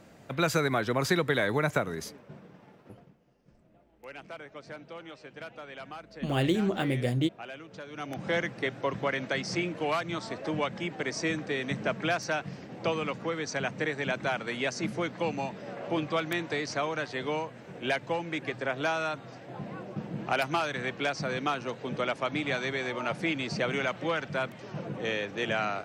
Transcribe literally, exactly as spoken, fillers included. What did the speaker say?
La Plaza de Mayo. Marcelo Peláez, buenas tardes. Buenas tardes, José Antonio. Se trata de la marcha Mwalimu amegandika a la lucha de una mujer que por cuarenta y cinco años estuvo aquí presente en esta plaza todos los jueves a las tres de la tarde. Y así fue como puntualmente a esa hora llegó la combi que traslada a las madres de Plaza de Mayo junto a la familia de Eve de Bonafini. Se abrió la puerta eh, de la